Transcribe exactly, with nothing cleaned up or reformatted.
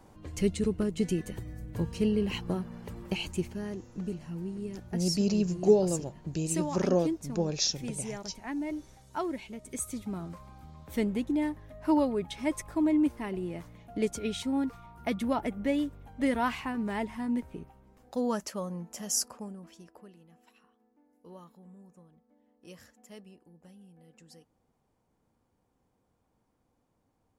تجربة جديدة وكل لحظة احتفال بالهوية السعودية. Не бери в голову, бери в рот больше, في زيارة عمل أو رحلة استجمام، فندقنا هو وجهتكم المثالية لتعيشون أجواء دبي براحة ما لها مثيل. قوة تسكن في كل نفحة وغموض يختبئ بين جزئين.